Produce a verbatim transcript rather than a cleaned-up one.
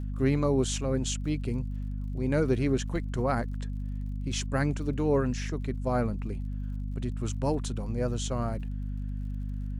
Grima was slow in speaking. We know that he was quick to act. He sprang to the door and shook it violently, but it was bolted on the other side.